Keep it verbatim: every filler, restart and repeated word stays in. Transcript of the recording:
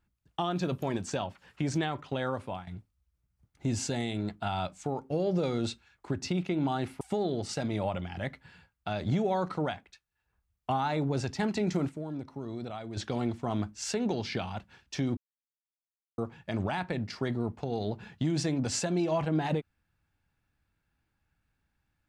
On to the point itself. He's now clarifying. He's saying, uh, for all those critiquing my full semi-automatic, uh, you are correct. I was attempting to inform the crew that I was going from single shot to and rapid trigger pull using the semi-automatic